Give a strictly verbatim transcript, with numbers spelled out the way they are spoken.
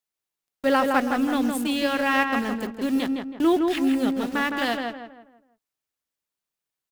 เวลาฟันน้ำนมซี่แรกกำลังจะขึ้นเนี่ยลูกคันเหงือกมากๆเลย